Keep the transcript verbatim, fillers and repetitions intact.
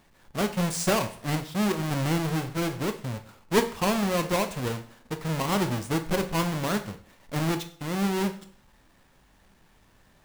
Like himself, and he and the men who heard with him, were calling the adulterer the commodities they put upon the market, and which annually